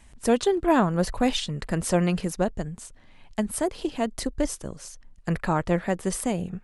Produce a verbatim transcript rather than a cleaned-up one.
Sergeant Brown was questioned concerning his weapons, and said he had two pistols, and Carter had the same.